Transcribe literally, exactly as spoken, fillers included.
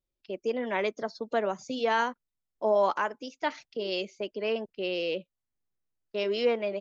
que tienen una letra súper vacía, o artistas que se creen que, que viven en